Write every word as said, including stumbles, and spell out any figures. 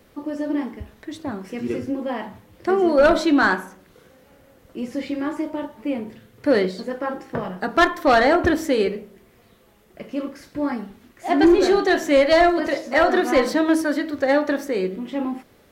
Uma coisa branca. Pois estão. Que é preciso mudar. Então é o shimasu. Isso o shimasu é a parte de dentro. Pois. Mas a parte de fora. A parte de fora é o travesseiro. Aquilo que se põe. Que se é para fingir o travesseiro. É o, tra é o travesseiro. Chama-se é o travesseiro. Como chamam?